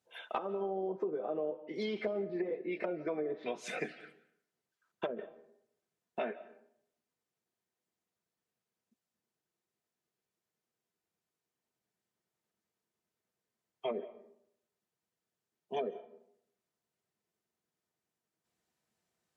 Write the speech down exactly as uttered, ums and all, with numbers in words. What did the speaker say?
あの、そうですね。あの、いい感じで、いい感じでお願いします。はい。はい。はい。はい。